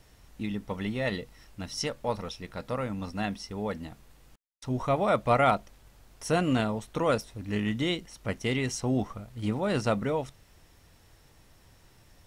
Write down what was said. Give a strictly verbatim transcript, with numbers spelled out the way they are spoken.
или повлияли на все отрасли, которые мы знаем сегодня. Слуховой аппарат – ценное устройство для людей с потерей слуха. Его изобрел в